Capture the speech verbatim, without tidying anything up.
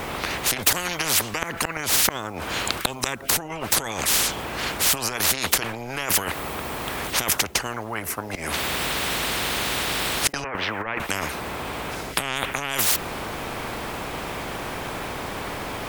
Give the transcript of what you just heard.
He turned his back on his son on that cruel cross so that he could never have to turn away from you. He loves you right now. I, I've